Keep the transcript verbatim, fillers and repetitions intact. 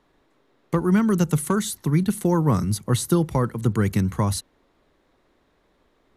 But remember that the first three to four runs are still part of the break-in process.